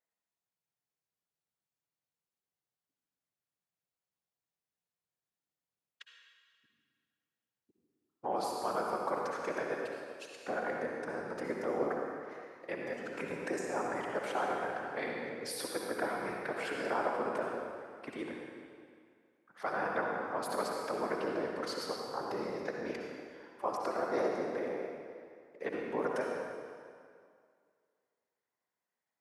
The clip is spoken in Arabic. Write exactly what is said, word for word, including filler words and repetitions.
بص، ما انا فكرت في كده جدا. فان انت لما تيجي تدور ان الجيل التاسع ما يركبش على آه، السوكت بتاعه ما يركبش غير على بوردة جديدة. فانا لو عاوزت مثلا اطور البروسيسور عندي تجميع، فاضطر ابيع ال- البوردة.